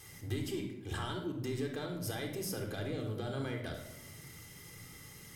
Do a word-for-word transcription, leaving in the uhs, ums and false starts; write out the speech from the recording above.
देखीक ल्हान उद्देजकांक जायतीं सरकारी अनुदानां मेळटात.